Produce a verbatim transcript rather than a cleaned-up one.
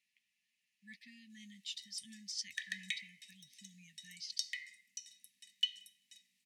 Ricker managed his own Sacramento, California-based